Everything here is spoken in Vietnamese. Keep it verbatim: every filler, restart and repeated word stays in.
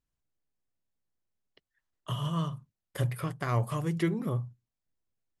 Ờ, thịt kho tàu kho với trứng hả?